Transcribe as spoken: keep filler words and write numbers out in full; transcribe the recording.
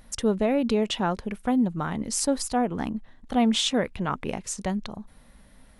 to a very dear childhood friend of mine is so startling that I am sure it cannot be accidental.